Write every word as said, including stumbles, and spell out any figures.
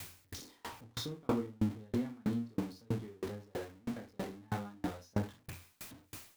Okusooka buli muntu yali amanyi nti omusajja oyo yazaalanye kati alina abaana basatu.